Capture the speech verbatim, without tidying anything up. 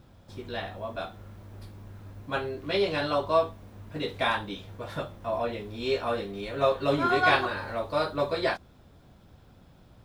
คิดแหละว่าแบบมันไม่อย่างนั้นเราก็เผด็จการดิว่าเอาเอาอย่างนี้เอาอย่างนี้เราเราอยู่ด้วยกันอ่ะเราก็เราก็อยาก